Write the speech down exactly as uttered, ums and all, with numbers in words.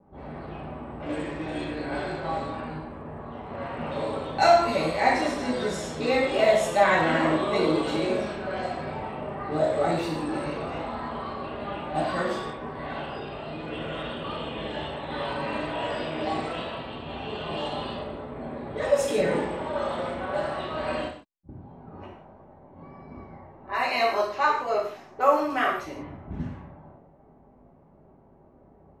Okay, I just did this scary ass skyline thing with you. What? Why you shooting my head? At first? That was scary. I am on top of Stone Mountain.